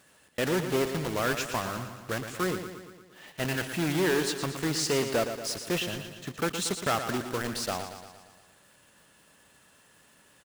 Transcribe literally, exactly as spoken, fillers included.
Edward gave him a large farm rent-free, and in a few years Humphrey saved up sufficient to purchase a property for himself.